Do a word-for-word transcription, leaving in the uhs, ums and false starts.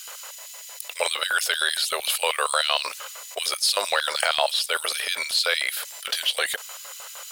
One of the bigger theories that was floated around was that somewhere in the house there was a hidden safe, potentially